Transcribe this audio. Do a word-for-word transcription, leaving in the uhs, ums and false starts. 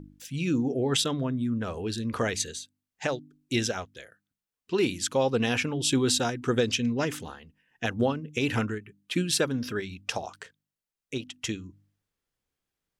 If you or someone you know is in crisis, help is out there. Please call the National Suicide Prevention Lifeline at one eight hundred two seven three talk eight two.